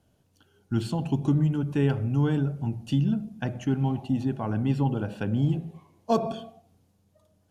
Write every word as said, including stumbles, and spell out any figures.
Le centre communautaire Noël Anctil, actuellement utilisé par la Maison de la Famille, Hop!